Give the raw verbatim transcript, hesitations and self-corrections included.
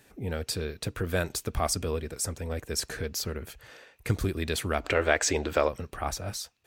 you know, to to prevent the possibility that something like this could sort of completely disrupt our vaccine development process.